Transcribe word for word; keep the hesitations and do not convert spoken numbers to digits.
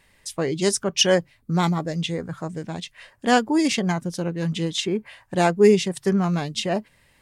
swoje dziecko, czy mama będzie je wychowywać. Reaguje się na to, co robią dzieci, reaguje się w tym momencie.